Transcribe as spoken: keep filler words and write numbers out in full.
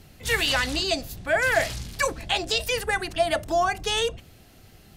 Injury on me and Spurs. Ooh, and this is where we play the board game?